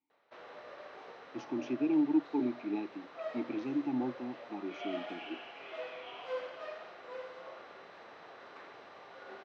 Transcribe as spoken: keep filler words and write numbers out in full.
Es considera un grup polifilètic i presenta molta variació interna.